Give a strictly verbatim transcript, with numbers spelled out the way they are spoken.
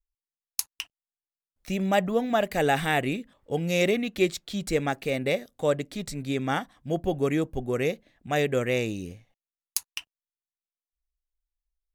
Thim maduong' mar Kalahari ong'ere nikech kite makende kod kit ngima mopogore opogore mayudore e iye.